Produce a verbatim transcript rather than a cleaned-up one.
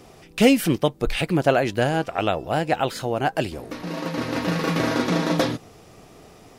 كيف نطبق حكمة الأجداد على واقع الخونة اليوم؟